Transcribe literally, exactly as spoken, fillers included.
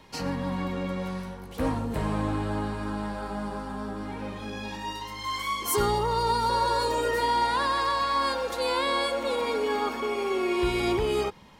漂亮。纵然天边有黑夜，